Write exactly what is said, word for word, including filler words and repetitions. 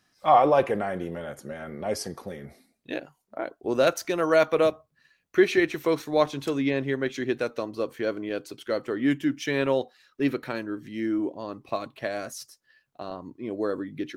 Oh, I like a ninety minutes, man. Nice and clean. Yeah. All right. Well, that's going to wrap it up. Appreciate you folks for watching till the end here. Make sure you hit that thumbs up if you haven't yet. Subscribe to our YouTube channel. Leave a kind review on podcast, um, you know, wherever you get your